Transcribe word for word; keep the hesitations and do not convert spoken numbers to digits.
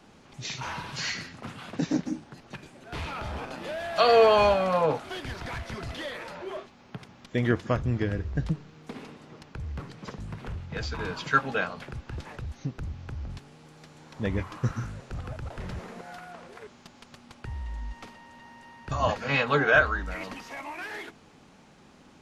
Oh! Finger fucking good. Yes, it is. Triple down. Nigga. Oh man, look at that rebound.